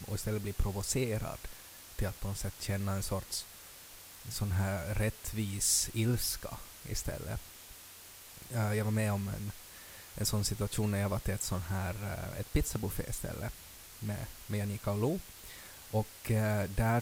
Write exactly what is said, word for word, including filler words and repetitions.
och istället bli provocerad till att på något sätt känna en sorts sån här rättvis ilska istället. Jag var med om en, en sån situation när jag var till ett sån här ett pizzabuffé ställe med, med Janika och Lo. Och eh, där